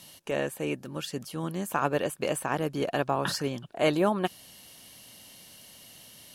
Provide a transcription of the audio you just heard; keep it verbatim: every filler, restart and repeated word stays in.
سيد مرشد يونس عبر اس بي اس عربي أربعة وعشرين. اليوم